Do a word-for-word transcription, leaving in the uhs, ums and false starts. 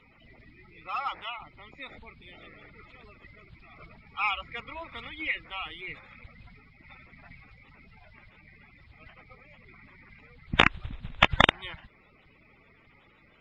Да, да, там все спорты лежат. А, раскадровка, ну есть, да, есть.